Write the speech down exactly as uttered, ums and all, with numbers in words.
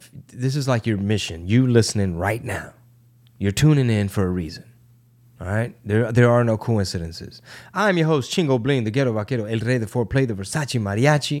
this is like your mission. You listening right now. You're tuning in for a reason. All right? There there are no coincidences. I'm your host, Chingo Bling, the Ghetto Vaquero, El Rey de four Play, the Versace Mariachi.